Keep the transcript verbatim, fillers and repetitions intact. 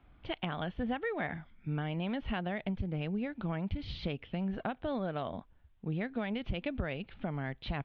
to Alice is Everywhere. My name is Heather, and today we are going to shake things up a little. We are going to take a break from our chapter